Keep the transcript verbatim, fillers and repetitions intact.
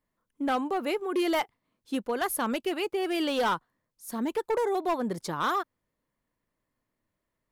நம்பவே முடியல! இப்போலாம் சமைக்கவே தேவையில்லையா? சமைக்க கூட ரோபோ வந்துருச்சா?